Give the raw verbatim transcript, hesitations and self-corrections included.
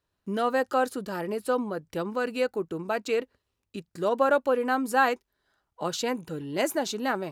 नवे कर सुदारणेचो मध्यमवर्गीय कुटुंबांचेर इतलो बरो परिणाम जायत अशें धल्लेंच नाशिल्लें हावें.